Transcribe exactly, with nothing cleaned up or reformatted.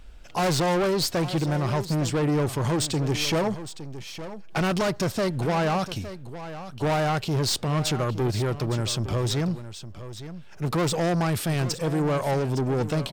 As always, thank you to Mental Health News Radio for hosting this show. And I'd like to thank Guayaki. Guayaki has sponsored our booth here at the Winter Symposium. And of course, all my fans everywhere, all over the world, thank